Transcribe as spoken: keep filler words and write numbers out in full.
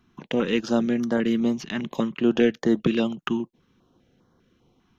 Otto examined the remains and concluded they belonged to